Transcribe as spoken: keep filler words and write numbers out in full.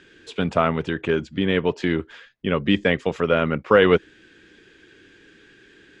spend time with your kids, being able to, you know, be thankful for them and pray with